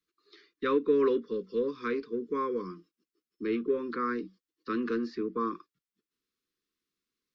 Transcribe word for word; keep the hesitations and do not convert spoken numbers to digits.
有個老婆婆喺土瓜灣美光街等緊小巴